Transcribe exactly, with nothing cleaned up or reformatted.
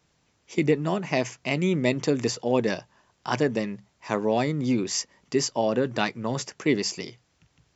he did not have any mental disorder other than heroin use disorder diagnosed previously